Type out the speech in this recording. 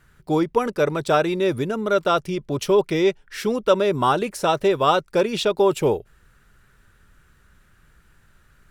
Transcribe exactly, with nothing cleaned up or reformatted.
કોઈપણ કર્મચારીને વિનમ્રતાથી પૂછો કે શું તમે માલિક સાથે વાત કરી શકો છો.